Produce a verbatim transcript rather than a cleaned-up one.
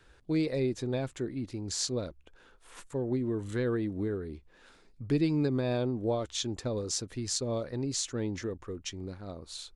We ate, and after eating slept, for we were very weary, bidding the man watch and tell us if he saw any stranger approaching the house.